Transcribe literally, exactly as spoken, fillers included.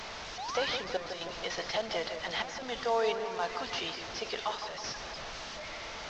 Station building is attended and has a Midori no Maguchi ticket office.